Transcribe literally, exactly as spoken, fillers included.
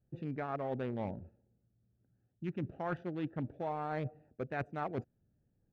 mention God all day long. You can partially comply, but that's not what's